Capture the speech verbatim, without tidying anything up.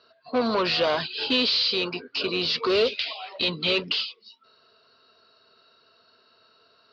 nk'umuja hishingikirijwe intege